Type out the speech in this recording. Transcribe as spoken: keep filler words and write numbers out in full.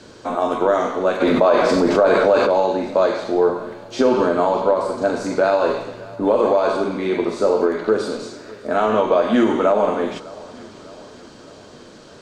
on the ground collecting bikes, and we try to collect all these bikes for children all across the Tennessee Valley who otherwise wouldn't be able to celebrate Christmas. And I don't know about you, but I want to make sure